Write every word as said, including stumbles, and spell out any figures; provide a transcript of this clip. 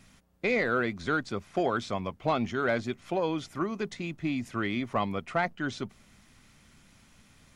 Air exerts a force on the plunger as it flows through the T P three from the tractor support.